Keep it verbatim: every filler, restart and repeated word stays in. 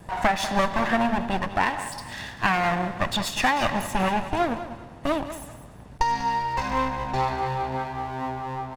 Fresh local honey would be the best, um, but just try it and see how you feel. Thanks.